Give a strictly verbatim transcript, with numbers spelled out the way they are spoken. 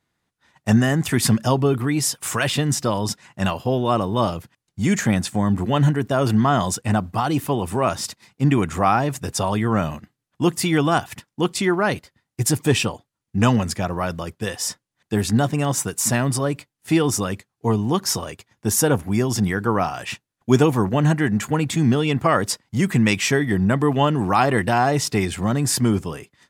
And then, through some elbow grease, fresh installs, and a whole lot of love, you transformed one hundred thousand miles and a body full of rust into a drive that's all your own. Look to your left. Look to your right. It's official. No one's got a ride like this. There's nothing else that sounds like, feels like, or looks like the set of wheels in your garage. With over one hundred twenty-two million parts, you can make sure your number one ride or die stays running smoothly.